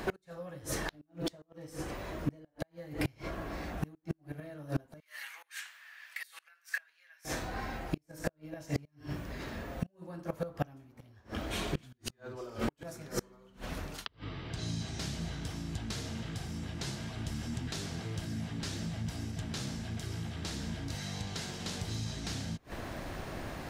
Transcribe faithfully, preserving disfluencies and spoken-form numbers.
luchadores, hay más luchadores de la talla de, de Último Guerrero, de la talla de Rush, que son grandes cabelleras, y estas cabelleras serían un muy buen trofeo para mi vitrina. Gracias.